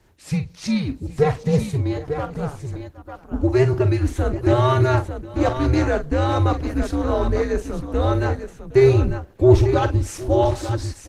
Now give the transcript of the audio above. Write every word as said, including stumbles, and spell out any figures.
Senti o pertencimento da praça. O governo Camilo Santana e a primeira-dama, a professora Aunélia Santana, têm conjugado esforços